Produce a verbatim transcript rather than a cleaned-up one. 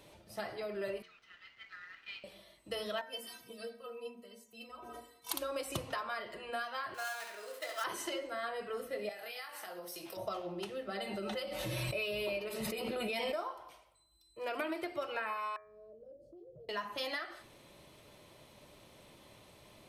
O sea, yo lo he dicho muchas veces, la verdad es que doy gracias a Dios por mi intestino. No me sienta mal nada, nada me produce gases, nada me produce diarrea, salvo si cojo algún virus, ¿vale? Entonces, eh, los estoy incluyendo normalmente por la noche de la cena.